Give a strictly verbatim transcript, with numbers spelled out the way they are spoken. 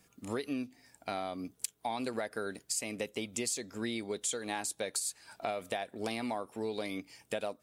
written um, on the record saying that they disagree with certain aspects of that landmark ruling that